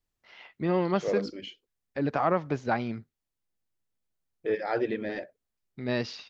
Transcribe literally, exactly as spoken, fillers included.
مين هو الممثل خلاص ماشي. اللي اتعرف بالزعيم؟ إيه، عادل إمام. ماشي.